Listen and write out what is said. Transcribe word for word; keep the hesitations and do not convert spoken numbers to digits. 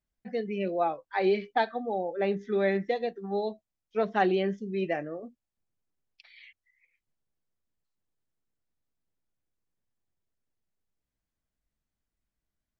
dije, wow, ahí está como la influencia que tuvo Rosalía en su vida, ¿no?